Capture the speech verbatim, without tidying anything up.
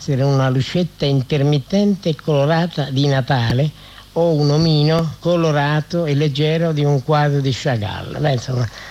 essere una lucetta intermittente colorata di Natale o un omino colorato e leggero di un quadro di Chagall. Beh, insomma,